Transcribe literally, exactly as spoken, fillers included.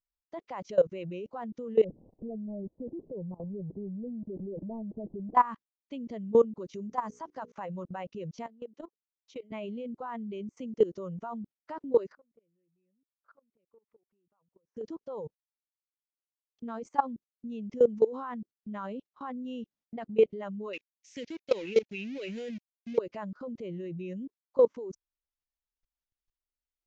Tất cả trở về bế quan tu luyện. Lần này sư thúc tổ mạo hiểm tìm linh dược luyện đan cho chúng ta. Tinh thần môn của chúng ta sắp gặp phải một bài kiểm tra nghiêm túc. Chuyện này liên quan đến sinh tử tồn vong, các muội không thể lười biếng, không thể cô phụ kỳ vọng của sư thúc tổ. Nói xong, nhìn Thương Vũ Hoan, nói, Hoan Nhi, đặc biệt là muội, sư thúc tổ yêu quý muội hơn, muội càng không thể lười biếng, cô phụ.